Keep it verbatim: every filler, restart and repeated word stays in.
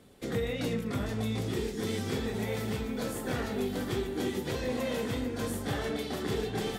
बेईमानी दिल भी दिल है हिंदुस्तानी, दिल भी दिल है हिंदुस्तानी, दिल भी